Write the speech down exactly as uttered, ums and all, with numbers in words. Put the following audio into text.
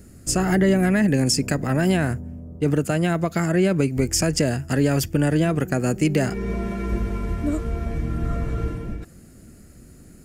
Tak ada yang aneh dengan sikap anaknya. Dia bertanya apakah Arya baik-baik saja. Arya sebenarnya berkata tidak.